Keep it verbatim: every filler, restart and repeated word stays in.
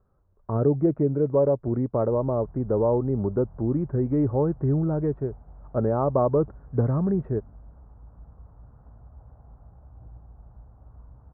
આરોગ્ય કેન્દ્ર દ્વારા પૂરી પાડવામાં આવતી દવાઓની મુદત પૂરી થઈ ગઈ હોય તેવું લાગે છે અને આ બાબત ડરામણી છે.